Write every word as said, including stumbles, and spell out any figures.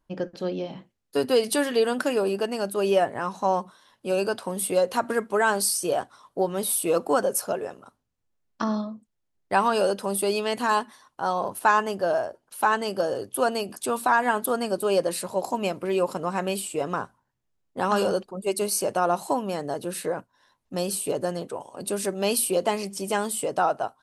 那个作业。对对，就是理论课有一个那个作业，然后有一个同学他不是不让写我们学过的策略吗？啊，然后有的同学因为他呃发那个发那个做那个就发让做那个作业的时候，后面不是有很多还没学嘛，然后有的啊，同学就写到了后面的就是没学的那种，就是没学但是即将学到的。